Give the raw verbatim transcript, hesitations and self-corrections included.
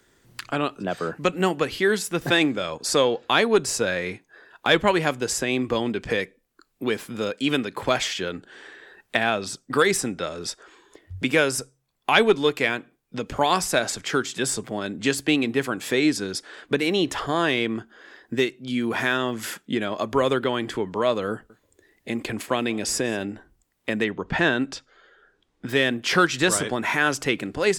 I don't never. But no, but here's the thing though. So I would say I would probably have the same bone to pick with the even the question as Grayson does, because I would look at the process of church discipline just being in different phases, but any time that you have, you know, a brother going to a brother and confronting a sin and they repent, then church discipline right. has taken place.